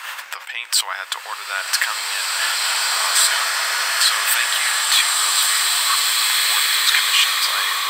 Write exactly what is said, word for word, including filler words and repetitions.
the paint, so I had to order that. It's coming in uh, soon. So thank you to those of you who ordered those commissions. I